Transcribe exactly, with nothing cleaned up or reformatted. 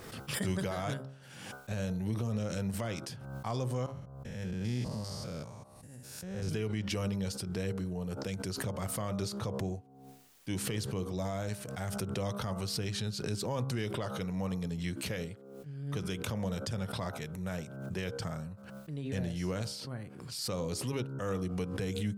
through God. And we're going to invite Oliver and he, uh, as they'll be joining us today. We want to thank this couple. I found this couple through Facebook Live, After Dark Conversations. It's on three o'clock in the morning in the U K because mm-hmm. they come on at ten o'clock at night, their time, in the U S. In the U S. Right. So it's a little bit early, but they you